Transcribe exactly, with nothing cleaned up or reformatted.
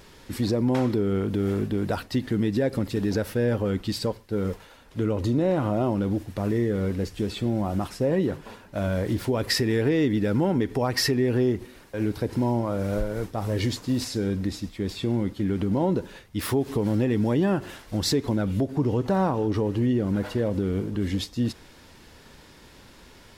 suffisamment de, de, de, d'articles médias quand il y a des affaires qui sortent de l'ordinaire. Hein. On a beaucoup parlé de la situation à Marseille. Euh, il faut accélérer, évidemment, mais pour accélérer le traitement euh, par la justice euh, des situations euh, qui le demandent, il faut qu'on en ait les moyens. On sait qu'on a beaucoup de retard aujourd'hui en matière de, de justice.